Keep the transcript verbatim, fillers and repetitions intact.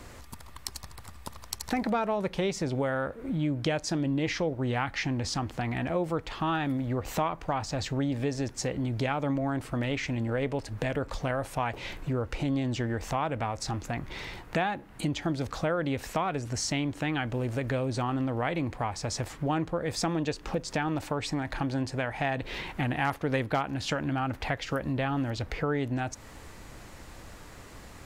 Think about all the cases where you get some initial reaction to something, and over time your thought process revisits it and you gather more information and you're able to better clarify your opinions or your thought about something. That, in terms of clarity of thought, is the same thing, I believe, that goes on in the writing process. If one per if someone just puts down the first thing that comes into their head, and after they've gotten a certain amount of text written down, there's a period, and that's